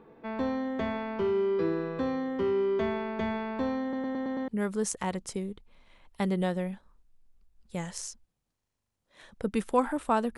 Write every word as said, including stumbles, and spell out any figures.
nerveless attitude, and another, yes. But before her father